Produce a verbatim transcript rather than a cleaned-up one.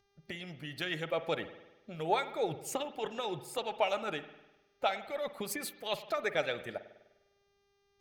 Team ବିଜୟୀ ହେବା ପରେ ନୋଆଙ୍କ ଉତ୍ସାହପୂର୍ଣ୍ଣ ଉତ୍ସବ ପାଳନରେ ତାଙ୍କର ଖୁସି ସ୍ପଷ୍ଟ ଦେଖାଯାଉଥିଲା।